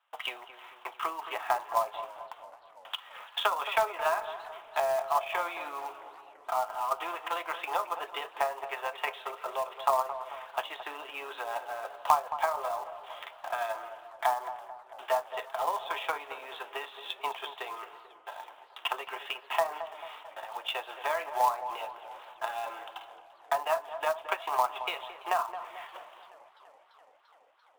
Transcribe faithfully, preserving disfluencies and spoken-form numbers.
you improve your handwriting. So I'll show you that. Uh, I'll show you, uh, I'll do the calligraphy not with a dip pen because that takes a, a lot of time. I just do use a, a Pilot Parallel, um, and that's it. I'll also show you the use of this interesting uh, calligraphy pen, uh, which has a very wide nib, um, and that's, that's pretty much it. Now,